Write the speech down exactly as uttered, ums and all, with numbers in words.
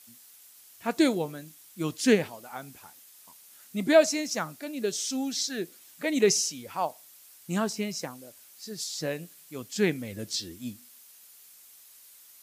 他对我们有最好的安排。你不要先想跟你的舒适跟你的喜好，你要先想的是神有最美的旨意。